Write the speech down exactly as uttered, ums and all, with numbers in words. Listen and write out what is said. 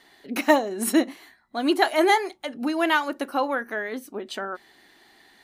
Because, let me tell, and then we went out with the coworkers, which are